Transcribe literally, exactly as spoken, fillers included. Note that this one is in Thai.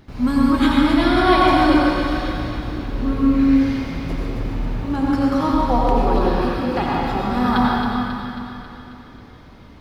มึงทำไม่ได้มึงมันคือครอบครัวกูอยากให้กูแต่งกับเขาหน้า